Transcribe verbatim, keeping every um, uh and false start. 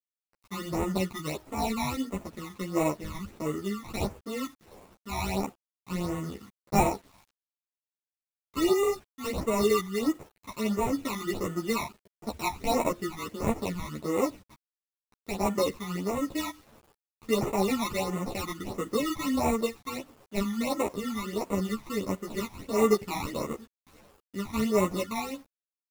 خیلی دیگه کردن به خاطر اینکه واقعا خیلی خسته و تا این مثال بود عنوان کمیدش رو بگم تا اختار آتیزم خیلی همه درست فقط بهتون میگم که توی سال هزار و نهصد و بیست و دو امتحان قرار داشته و ما با این حالا آمیز توی آتیزم خیلی کار داریم این خیلی واضحه